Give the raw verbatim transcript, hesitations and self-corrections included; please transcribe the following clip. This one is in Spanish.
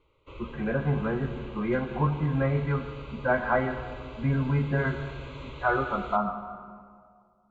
Sus primeras influencias incluían Curtis Mayfield, Isaac Hayes, Bill Withers y Carlos Santana.